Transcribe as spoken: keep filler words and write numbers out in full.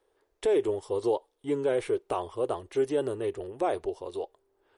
这种合作应该是党和党之间的那种外部合作，